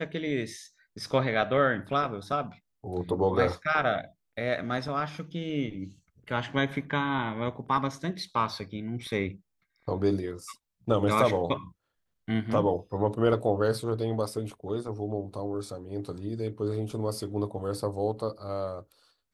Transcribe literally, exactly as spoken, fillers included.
aqueles escorregador inflável, sabe? O Mas, tobogã. cara, é, mas eu acho que, que eu acho que vai ficar, vai ocupar bastante espaço aqui, não sei. Então, beleza. Não, mas Eu tá acho que. bom. Tá Uhum. bom. Para uma primeira conversa eu já tenho bastante coisa. Eu vou montar um orçamento ali. Depois a gente, numa segunda conversa, volta a